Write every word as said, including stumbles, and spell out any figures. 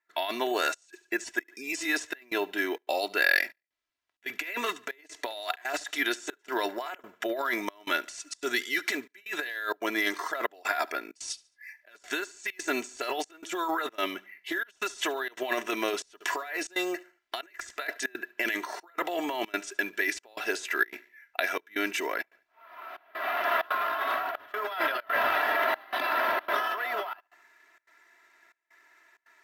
on the list. It's the easiest thing you'll do all day. The game of baseball asks you to sit through a lot of boring moments so that you can be there when the incredible happens. As this season settles into a rhythm, here's the story of one of the most surprising, unexpected, and incredible moments in baseball history. I hope you enjoy. two one delivery. three one.